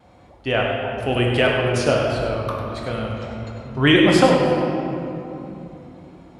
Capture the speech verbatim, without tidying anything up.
yeah, fully get what it says, so I'm just gonna read it myself.